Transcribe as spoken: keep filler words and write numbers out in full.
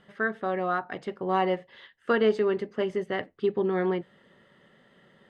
for a photo op. I took a lot of footage. I went to places that people normally